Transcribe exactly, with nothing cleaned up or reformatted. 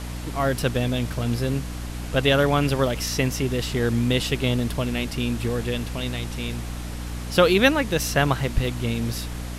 are to Bama and Clemson. But the other ones were like Cincy this year, Michigan in twenty nineteen, Georgia in twenty nineteen. So even like the semi-big games